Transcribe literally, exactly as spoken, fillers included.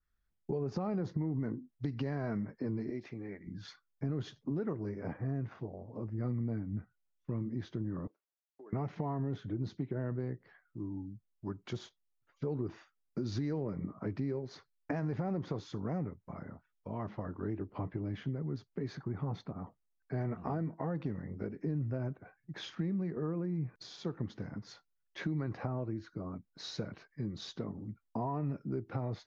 Well, the Zionist movement began in the eighteen eighties, and it was literally a handful of young men from Eastern Europe who were not farmers, who didn't speak Arabic, who were just filled with zeal and ideals. And they found themselves surrounded by a far, far greater population that was basically hostile. And I'm arguing that in that extremely early circumstance, two mentalities got set in stone. On the Palestinian